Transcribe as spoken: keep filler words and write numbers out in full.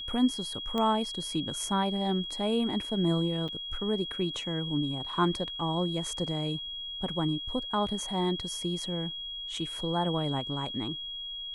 The prince was surprised to see beside him, tame and familiar, the pretty creature whom he had hunted all yesterday, but when he put out his hand to seize her, she fled away like lightning.